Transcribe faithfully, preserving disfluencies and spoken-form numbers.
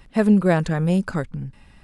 Heaven grant I may, Carton.